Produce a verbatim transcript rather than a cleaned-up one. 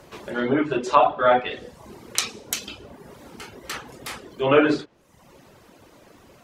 and remove the top bracket. You'll notice